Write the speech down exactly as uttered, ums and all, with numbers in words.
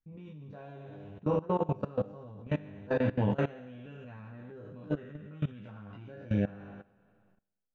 นิ่งใจโล่งๆเศร้าๆเงี้ยแต่ในหัวก็ยังมีเรื่องงานให้เลือกมันก็เลยไม่ไม่มีสมาธิสักทีอะ